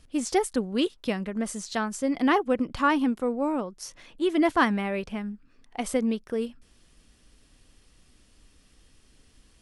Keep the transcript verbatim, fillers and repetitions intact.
He's just a week younger, Missus Johnson, and I wouldn't tie him for worlds, even if I married him, I said meekly.